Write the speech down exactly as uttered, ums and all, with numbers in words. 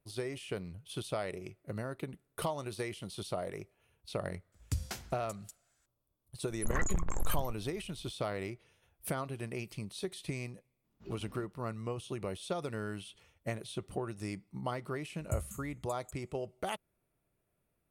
Colonization Society, American Colonization Society, sorry. Um, so the American Colonization Society, founded in eighteen sixteen, was a group run mostly by Southerners, and it supported the migration of freed black people back